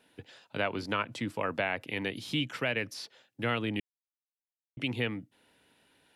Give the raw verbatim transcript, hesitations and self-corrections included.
That was not too far back. And he credits Gnarly New keeping him